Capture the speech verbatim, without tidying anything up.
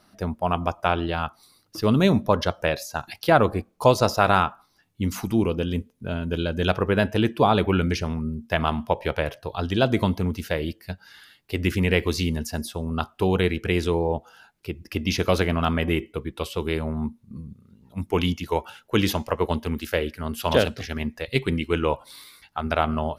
È un po' una battaglia, secondo me, un po' già persa. È chiaro che cosa sarà in futuro del, del, della proprietà intellettuale, quello invece è un tema un po' più aperto. Al di là dei contenuti fake, che definirei così, nel senso un attore ripreso che, che dice cose che non ha mai detto, piuttosto che un, un politico, quelli sono proprio contenuti fake, non sono certo. semplicemente, e quindi quello andranno